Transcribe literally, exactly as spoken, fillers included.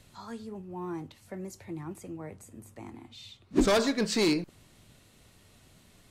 all you want for mispronouncing words in Spanish. So as you can see,